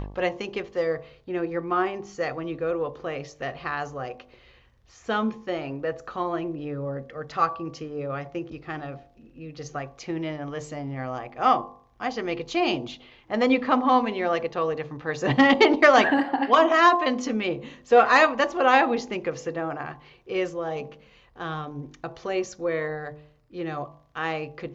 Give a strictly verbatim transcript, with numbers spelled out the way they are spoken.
But I think if they're, you know, your mindset when you go to a place that has like something that's calling you or, or talking to you, I think you kind of, you just like tune in and listen and you're like, oh, I should make a change. And then you come home and you're like a totally different person. And you're like, what happened to me? So I, that's what I always think of Sedona, is like um, a place where, you know, I could